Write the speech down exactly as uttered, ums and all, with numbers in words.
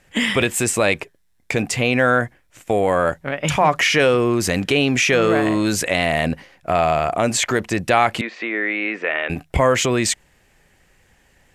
but it's this like container for right. talk shows and game shows right. and uh, unscripted docuseries and partially